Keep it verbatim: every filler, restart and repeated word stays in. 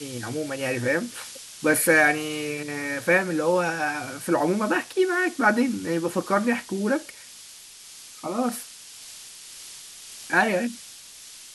عموما يعني فاهم. بس يعني فاهم اللي هو في العموم بحكي معاك بعدين يعني بفكرني احكيهولك. خلاص. ايوه.